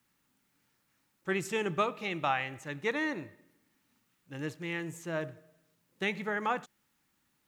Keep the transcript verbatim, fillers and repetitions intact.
Pretty soon a boat came by and said, "Get in." Then this man said, "Thank you very much.